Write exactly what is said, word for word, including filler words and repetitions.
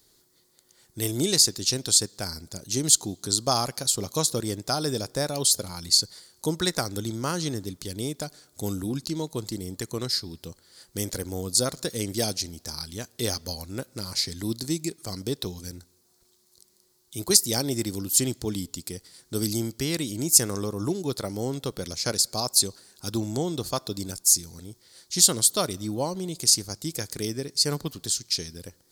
Nel millesettecentosettanta James Cook sbarca sulla costa orientale della Terra Australis, completando l'immagine del pianeta con l'ultimo continente conosciuto, mentre Mozart è in viaggio in Italia e a Bonn nasce Ludwig van Beethoven. In questi anni di rivoluzioni politiche, dove gli imperi iniziano il loro lungo tramonto per lasciare spazio ad un mondo fatto di nazioni, ci sono storie di uomini che si fatica a credere siano potute succedere.